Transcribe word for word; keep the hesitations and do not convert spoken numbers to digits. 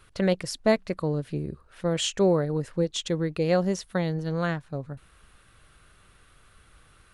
to make a spectacle of you for a story with which to regale his friends and laugh over.